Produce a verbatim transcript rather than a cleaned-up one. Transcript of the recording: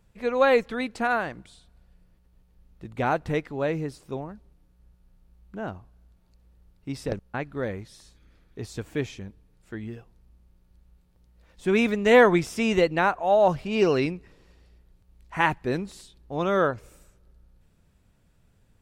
Take it away three times. Did God take away his thorn? No. He said, my grace is sufficient for you. So even there we see that not all healing happens on earth.